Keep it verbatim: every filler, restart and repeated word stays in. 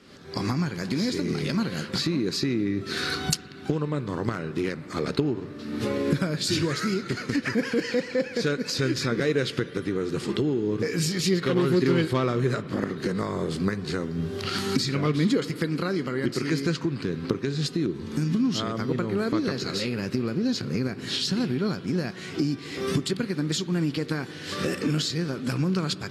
Home, amargat, jo no he estat mai amargat. Sí, sí, un home normal, diguem, a l'atur. Sí, ho has dit. Sense gaire expectatives de futur, que vol triomfar la vida perquè no es menja... I si no me'l menjo, estic fent ràdio. I per què estàs content? Per què és estiu? No ho sé, Paco, perquè la vida és alegre, tio, la vida és alegre. S'ha de viure la vida. I potser perquè també sóc una miqueta, no sé, del món de l'espectacle.